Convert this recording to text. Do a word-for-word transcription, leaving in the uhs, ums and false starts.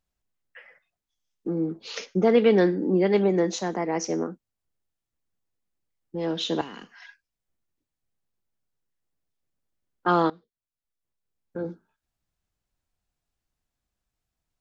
嗯，你在那边能你在那边能吃到大闸蟹吗？没有是吧？啊，嗯